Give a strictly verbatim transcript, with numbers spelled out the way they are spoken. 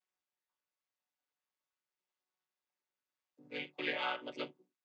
बिल्कुल यार मतलब